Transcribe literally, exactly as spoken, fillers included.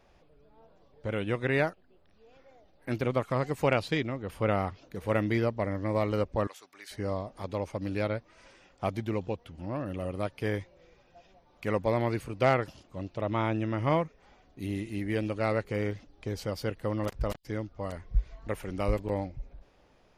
Pero yo quería, entre otras cosas, que fuera así, ¿no? Que fuera, que fuera en vida para no darle después los suplicios a, a todos los familiares a título póstumo, ¿no? Y la verdad es que, que lo podamos disfrutar contra más años mejor y, y viendo cada vez que, que se acerca uno a la instalación, pues refrendado con,